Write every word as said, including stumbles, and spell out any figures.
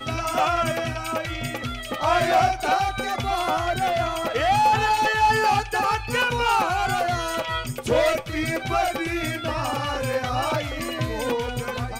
अयोध्या के बाहर अयोध्या के बाहर छोटी बड़ी नार आई